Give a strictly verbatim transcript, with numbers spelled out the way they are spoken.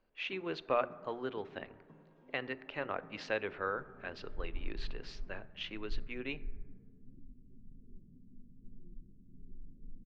She was but a little thing, and it cannot be said of her, as of Lady Eustace, that she was a beauty.